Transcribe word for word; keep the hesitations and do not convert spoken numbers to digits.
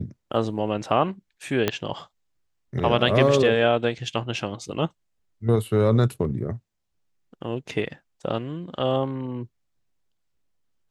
Also momentan führe ich noch. Aber dann gebe ich Ja, dir ja, denke ich, noch eine Chance, ne? das wäre ja nett von dir. Okay, dann, ähm,